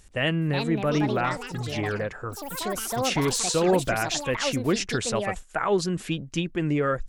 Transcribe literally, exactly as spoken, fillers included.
Then everybody laughed and jeered at her. She was so abashed that she wished herself a thousand feet deep in the earth.